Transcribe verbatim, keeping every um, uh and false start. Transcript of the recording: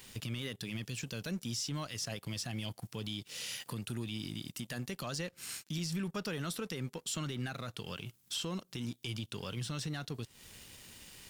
che mi hai detto che mi è piaciuto tantissimo, e sai, come sai mi occupo di con Toulouse di, di, di tante cose. Gli sviluppatori del nostro tempo sono dei narratori, sono degli editori, mi sono segnato così.